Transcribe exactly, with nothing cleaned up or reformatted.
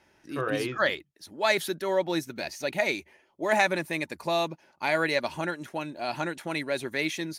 Crazy. He's great. His wife's adorable. He's the best. He's like, hey, we're having a thing at the club. I already have one hundred twenty, uh, one hundred twenty reservations.